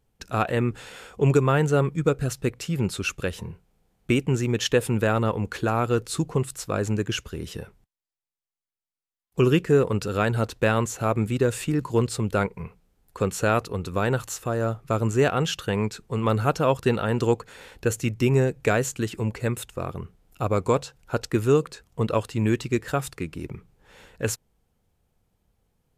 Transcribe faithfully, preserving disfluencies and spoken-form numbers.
A M, um gemeinsam über Perspektiven zu sprechen. Beten Sie mit Steffen Werner um klare, zukunftsweisende Gespräche. Ulrike und Reinhard Berns haben wieder viel Grund zum Danken. Konzert und Weihnachtsfeier waren sehr anstrengend und man hatte auch den Eindruck, dass die Dinge geistlich umkämpft waren. Aber Gott hat gewirkt und auch die nötige Kraft gegeben. Es